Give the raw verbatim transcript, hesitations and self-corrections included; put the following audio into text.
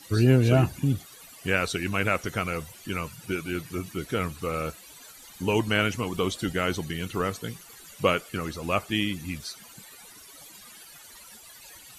For you, so, yeah. So, yeah, so you might have to kind of, you know, the the, the, the kind of uh, load management with those two guys will be interesting. But, you know, he's a lefty. He's